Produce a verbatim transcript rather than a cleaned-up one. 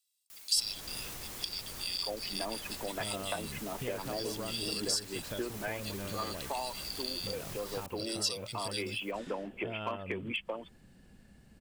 qu'on finance ou qu'on accompagne financièrement au niveau de leurs études, ben, un fort taux de retour en région. Donc, je pense que oui, je pense